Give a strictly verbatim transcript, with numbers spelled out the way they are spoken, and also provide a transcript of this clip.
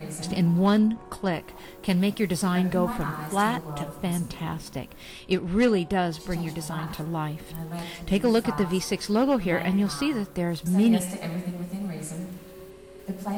In one click can make your design go from flat to fantastic. It really does bring your design to life. Take a look at the V six logo here and you'll see that there's many